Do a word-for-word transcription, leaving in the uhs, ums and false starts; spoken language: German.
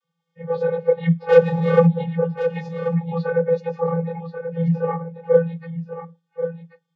Über seine Verliebtheit in Leonie verteilt sie nur seine beste Freundin, seine Lisa, völlig, völlig.